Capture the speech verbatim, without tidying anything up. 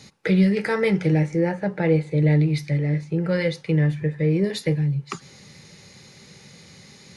Periódicamente la ciudad aparece en la lista de los cinco destinos preferidos de Gales.